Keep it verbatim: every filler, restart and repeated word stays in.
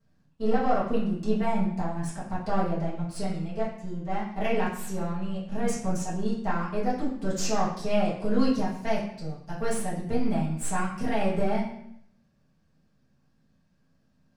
Il lavoro quindi diventa una scappatoia da emozioni negative, relazioni, responsabilità e da tutto ciò che colui che è affetto da questa dipendenza crede